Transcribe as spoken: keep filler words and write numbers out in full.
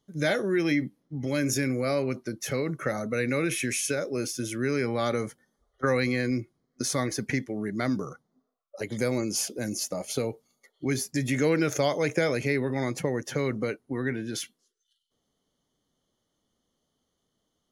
that really blends in well with the Toad crowd. But I noticed your set list is really a lot of throwing in the songs that people remember, like Villains and stuff. So was, did you go into thought like that? Like, hey, we're going on tour with Toad, but we're going to just.